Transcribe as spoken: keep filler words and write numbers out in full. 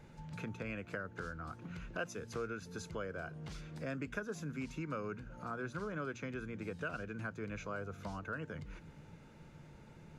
contain a character or not. That's it. So it'll just display that. And because it's in V T mode, uh, there's really no other changes that need to get done. I didn't have to initialize a font or anything.